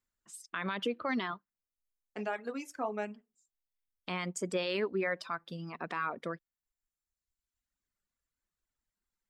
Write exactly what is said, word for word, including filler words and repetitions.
I'm Audrey Cornell. And I'm Louise Coleman. And today we are talking about Dorothy.